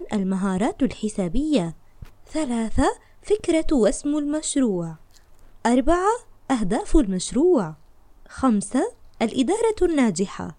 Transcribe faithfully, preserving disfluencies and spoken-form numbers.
المهارات الحسابية. ثلاثة فكرة واسم المشروع. أربعة أهداف المشروع. خمسة الإدارة الناجحة.